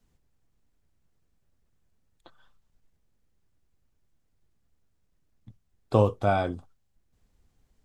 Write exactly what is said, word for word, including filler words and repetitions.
Total.